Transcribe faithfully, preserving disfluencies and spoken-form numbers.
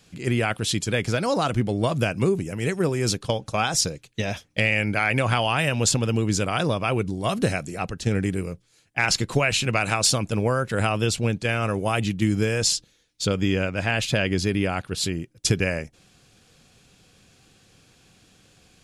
Idiocracy Today, because I know a lot of people love that movie. I mean, it really is a cult classic. Yeah. And I know how I am with some of the movies that I love. I would love to have the opportunity to ask a question about how something worked or how this went down or why'd you do this. So the uh, the hashtag is Idiocracy Today.